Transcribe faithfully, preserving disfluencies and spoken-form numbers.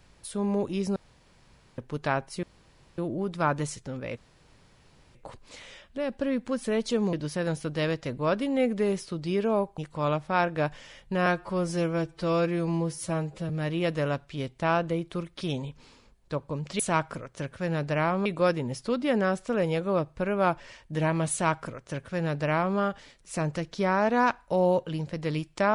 su mu iznosili reputaciju u dvadesetom veku. Da je prvi put srećemo u hiljadu sedamsto devete. godine gde je studirao Nicola Farga na konzervatorijumu Santa Maria della Pietà dei Turchini. Tokom tri sacro crkvena drama i godine studija nastala je njegova prva drama sacro crkvena drama Santa Chiara o l'infedelità